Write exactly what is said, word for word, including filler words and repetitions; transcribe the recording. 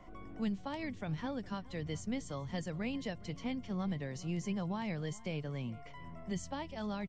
When fired from helicopter, this missile has a range up to ten kilometers using a wireless data link. The Spike L R